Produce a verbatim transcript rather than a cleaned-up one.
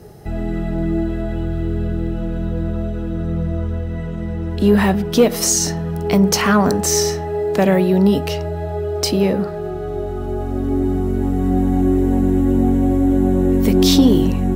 You have gifts and talents that are unique to you. The key